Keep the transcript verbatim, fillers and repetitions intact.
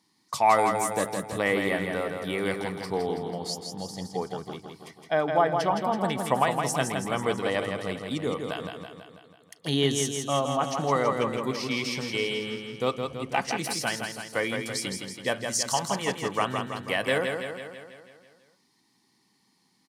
cards that you play and uh, the area control most most importantly. Uh, while John Company, from my understanding, remember that I haven't played either of them, is uh, much more of a negotiation game. The, the, it actually sounds very interesting. You have this company that you're running together,